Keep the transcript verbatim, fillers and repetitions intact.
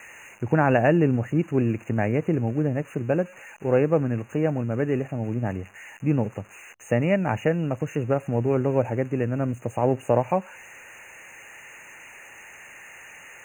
يكون على الاقل المحيط والاجتماعيات اللي موجوده هناك في البلد قريبه من القيم والمبادئ اللي احنا موجودين عليها. دي نقطه. ثانيا عشان ما اخشش بقى في موضوع اللغه والحاجات دي لان انا مستصعبه بصراحه،